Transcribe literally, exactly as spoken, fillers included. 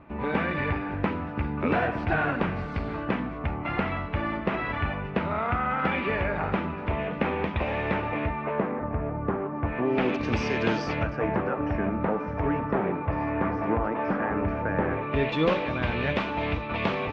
Let's dance. Ah, yeah. Board considers that a deduction of three points is right and fair. Le joc a la